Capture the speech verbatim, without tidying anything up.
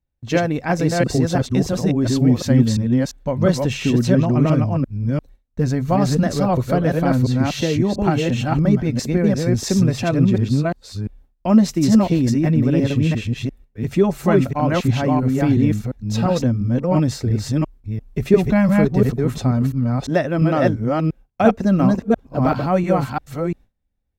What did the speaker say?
journey as a nurse is a smooth sailing, yes. But rest assured, you're not alone on it. There's a vast network of fellow fans who share your passion and may be experiencing similar challenges. Honesty is key in any relationship. If your friend asks you how you are feeling, tell them honestly. If you're going through a difficult time, let them know. Open up about how you are.